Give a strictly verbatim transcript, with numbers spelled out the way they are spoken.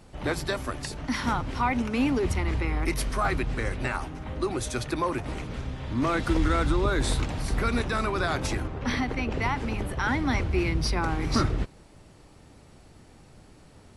There's a difference. Uh, pardon me, Lieutenant Baird. It's Private Baird now. Loomis just demoted me. My congratulations. Couldn't have done it without you. I think that means I might be in charge. Huh.